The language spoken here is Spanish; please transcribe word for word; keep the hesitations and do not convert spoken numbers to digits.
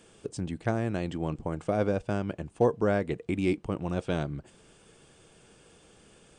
That's in Ukiah, ninety-one point five F M, and Fort Bragg at eighty-eight point one F M.